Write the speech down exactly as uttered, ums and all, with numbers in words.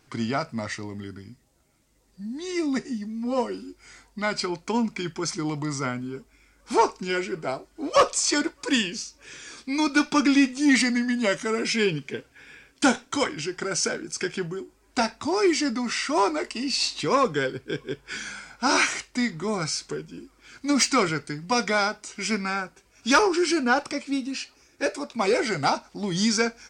приятно ошеломлены. «Милый мой!» – начал тонко и после лобызания. «Вот не ожидал! Вот сюрприз! Ну да погляди же на меня хорошенько! Такой же красавец, как и был! Такой же душонок и щеголь! Ах ты, Господи! Ну что же ты, богат, женат? Я уже женат, как видишь. Это вот моя жена Луиза,